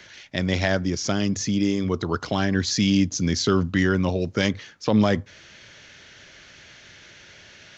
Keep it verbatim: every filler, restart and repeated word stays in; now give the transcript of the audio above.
and they have the assigned seating with the recliner seats and they serve beer and the whole thing. So I'm like,